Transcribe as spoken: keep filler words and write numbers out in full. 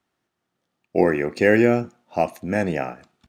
Oriocarya hoffmanii.